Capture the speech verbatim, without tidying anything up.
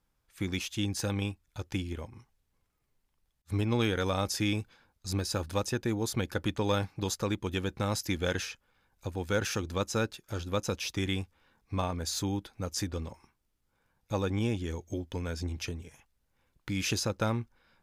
Filištíncami a Týrom. V minulej relácii sme sa v dvadsiatej ôsmej kapitole dostali po devätnásty verš a vo veršoch dvadsať až dvadsaťštyri máme súd nad Sidonom. Ale nie jeho úplné zničenie. Píše sa tam,